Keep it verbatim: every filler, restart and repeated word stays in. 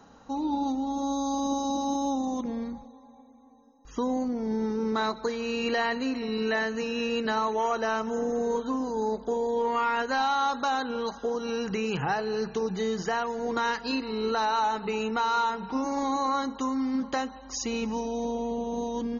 ثم قيل للذين ظلموا ذوقوا عذاب الخلد هل تجزون إلا بما كنتم تكسبون